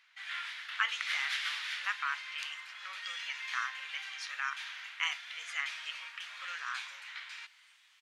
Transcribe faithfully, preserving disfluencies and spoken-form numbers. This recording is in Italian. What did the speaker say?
All'interno, nella parte nord-orientale dell'isola, è presente un piccolo lago.